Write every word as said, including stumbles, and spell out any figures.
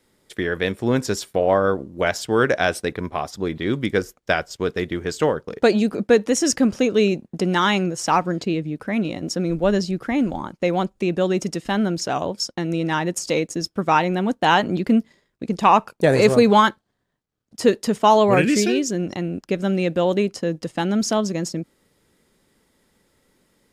sphere of influence as far westward as they can possibly do, because that's what they do historically. But you, but this is completely denying the sovereignty of Ukrainians. I mean, what does Ukraine want? They want the ability to defend themselves, and the United States is providing them with that. And you can, we can talk yeah, if well. we want to to follow what our treaties and, and give them the ability to defend themselves against.